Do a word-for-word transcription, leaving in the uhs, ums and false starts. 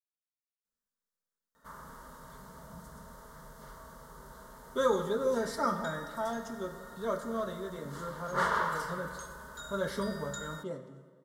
对，我觉得上海它这个比较重要的一个点就是它这个它的它的生活非常便利。